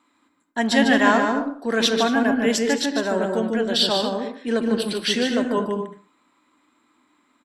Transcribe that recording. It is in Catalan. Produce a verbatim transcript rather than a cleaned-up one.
En general, corresponen a préstecs per a la compra de sòl i la construcció i la compra.